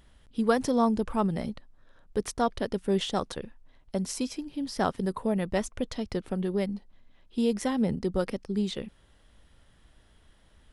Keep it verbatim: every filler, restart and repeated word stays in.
He went along the promenade, but stopped at the first shelter, and seating himself in the corner best protected from the wind, he examined the book at leisure.